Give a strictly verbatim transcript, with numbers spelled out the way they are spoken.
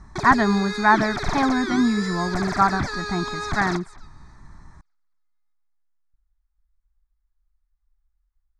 Adam was rather paler than usual when he got up to thank his friends.